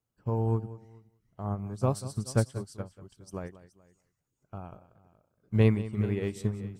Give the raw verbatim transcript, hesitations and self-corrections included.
code. Um, there's also some sexual stuff, which was like uh, mainly humiliation,